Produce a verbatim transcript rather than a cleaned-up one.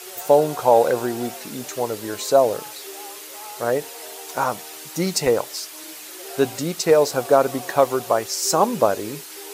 phone call every week to each one of your sellers, right? Um, details. The details have got to be covered by somebody